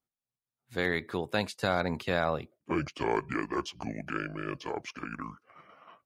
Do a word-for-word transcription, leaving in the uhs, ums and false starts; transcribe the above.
Very cool. Thanks, Todd and Callie. Thanks, Todd. Yeah, that's a cool game, man. Top Skater.